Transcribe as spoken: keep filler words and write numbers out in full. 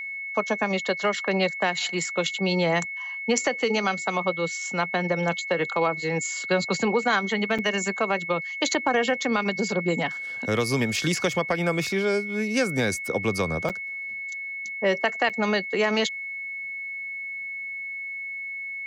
Poczekam jeszcze troszkę, niech ta śliskość minie. Niestety nie mam samochodu z napędem na cztery koła, więc w związku z tym uznałam, że nie będę ryzykować, bo jeszcze parę rzeczy mamy do zrobienia. Rozumiem. Śliskość ma pani na myśli, że jezdnia jest oblodzona, tak? Tak, tak. No my, ja mieszkam